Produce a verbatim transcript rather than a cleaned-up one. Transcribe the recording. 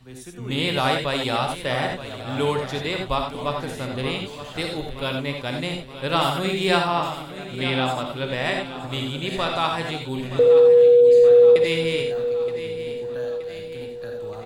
में राय भाई आस्तै लोड़चदे बक्ख-बक्ख संदरें ते उपकरणें कन्नै र्हान होई गेआ हा। मेरा मतलब ऐ, मिगी निं पता हा जे गुलमर्ग दे